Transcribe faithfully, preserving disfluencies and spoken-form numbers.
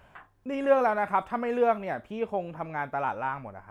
นี่เลือกแล้วนะครับถ้าไม่เลือกเนี่ยพี่คงทำงานตลาดล่างหมดนะครับ